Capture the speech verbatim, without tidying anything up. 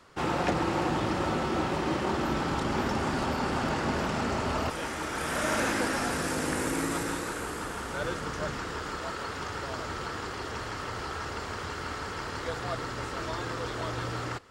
You guys want to put some line or what do you want to do?